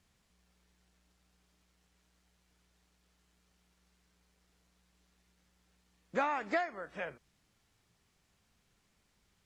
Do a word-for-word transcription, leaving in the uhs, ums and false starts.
God gave her to me.